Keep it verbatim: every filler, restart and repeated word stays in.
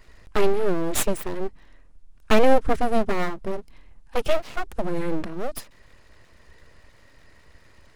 "I know," she said. "I know perfectly well, but I can't help the way I'm built."